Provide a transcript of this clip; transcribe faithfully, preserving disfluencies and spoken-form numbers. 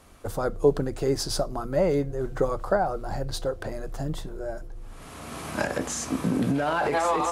If I opened a case of something I made, they would draw a crowd, and I had to start paying attention to that. It's not... It's, it's